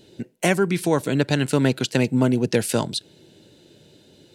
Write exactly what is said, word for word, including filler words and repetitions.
ever before for independent filmmakers to make money with their films.